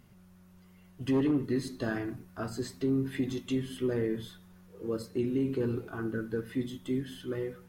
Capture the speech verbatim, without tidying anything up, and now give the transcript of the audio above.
During this time, assisting fugitive slaves was illegal under the Fugitive Slave